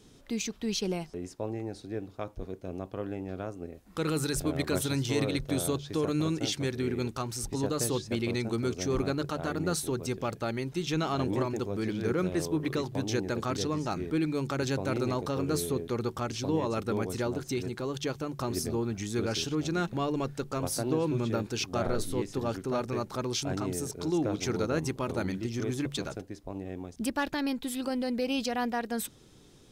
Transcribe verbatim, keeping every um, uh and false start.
түйшүктүү иш эле. Исполнение судебных актов это направления разные. Кыргыз Республикасынын жергиликтүү сотторунун ишмердүүлүгүн камсыз кылууда сот бийлигинин көмөкчү органы катарында сот департаменти жана анын курамдык бөлүмдөрү республикалык бюджеттен каржыланган. Бөлүнгөн каражаттардын алкагында сотторду каржылоо, аларды материалдык техникалык жактан камсыздоону жүзөгө ашыруу жана маалыматтык камсыздоо, мындан тышкары соттук актылардын аткарылышын камсыз кылуу учурда да департаменти жүргүзүлүп жатат. Департамент түзүлгөндөн бери жарандардын